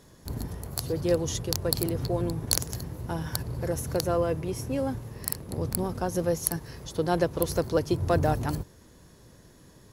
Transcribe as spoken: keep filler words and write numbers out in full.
Все девушке по телефону а, рассказала, объяснила. Вот, ну, оказывается, что надо просто платить по датам.